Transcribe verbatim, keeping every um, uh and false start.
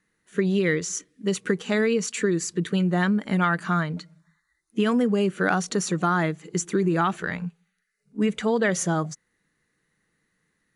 For years, this precarious truce between them and our kind. The only way for us to survive is through the offering. We've told ourselves